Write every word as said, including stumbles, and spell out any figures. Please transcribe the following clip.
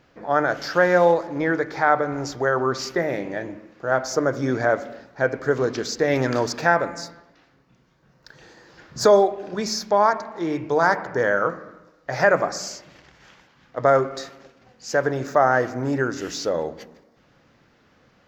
on a trail near the cabins where we're staying, and perhaps some of you have had the privilege of staying in those cabins. So we spot a black bear ahead of us, about seventy-five meters or so.